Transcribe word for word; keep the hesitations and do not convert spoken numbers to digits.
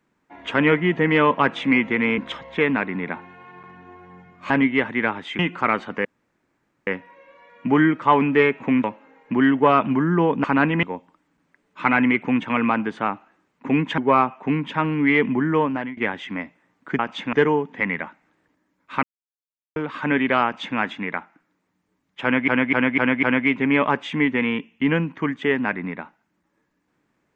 저녁이 되며 아침이 되니 첫째 날이니라. 한위기 하리라 하시니 가라사대 물 가운데 궁 물과 물로 하나님이고 하나님이 궁창을 만드사 궁창과 궁창 위에 물로 나뉘게 하시매 그 칭대로 되니라. 하늘을 하늘이라 칭하시니라. 저녁이 저녁이 저녁이 저녁이 저녁이 되며 아침이 되니 이는 둘째 날이니라.